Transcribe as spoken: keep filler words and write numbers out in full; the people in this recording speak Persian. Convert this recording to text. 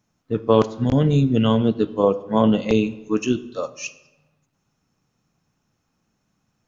دپارتمانی به نام دپارتمان A وجود داشت.